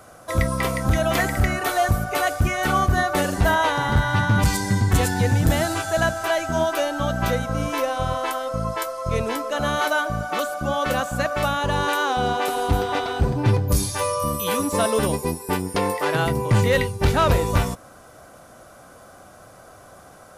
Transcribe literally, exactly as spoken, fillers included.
Quiero decirles que la quiero de verdad, que aquí en mi mente la traigo de noche y día, que nunca nada nos podrá separar. Y un saludo para Osiel Chávez.